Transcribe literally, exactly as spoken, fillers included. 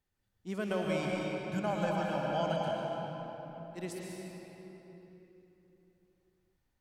Even though we do not live in a monarchy, it is